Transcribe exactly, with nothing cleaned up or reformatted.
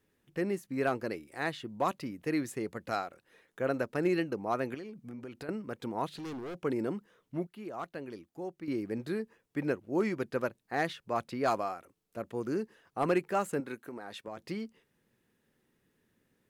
Tennis வீராங்கனை ash party தெரிவு செய்யப்பட்டார். கடந்த பனிரெண்டு மாதங்களில் விம்பிள்டன் மற்றும் ஆஸ்திரேலியன் ஓபன் எனும் முக்கிய ஆட்டங்களில் கோப்பையை வென்று பின்னர் ஓய்வு பெற்றவர் ஆஷ் பார்ட்டி ஆவார். தற்போது அமெரிக்கா சென்றிருக்கும் ஆஷ் பார்ட்டி